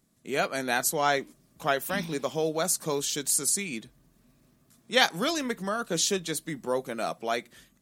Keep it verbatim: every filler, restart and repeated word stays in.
Yep, and that's why, quite frankly, the whole West Coast should secede. Yeah, really, McMurica should just be broken up. Like,